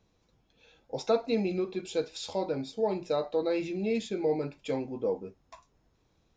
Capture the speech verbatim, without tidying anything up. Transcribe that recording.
Ostatnie minuty przed wschodem słońca to najzimniejszy moment w ciągu doby.